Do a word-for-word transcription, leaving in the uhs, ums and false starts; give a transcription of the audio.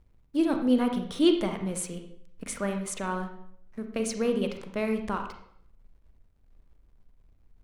You don't mean I can keep that, Missy, exclaimed Estralla, her face radiant at the very thought.